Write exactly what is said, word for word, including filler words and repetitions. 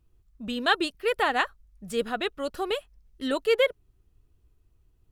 বীমা বিক্রেতারা যেভাবে প্রথমে লোকেদের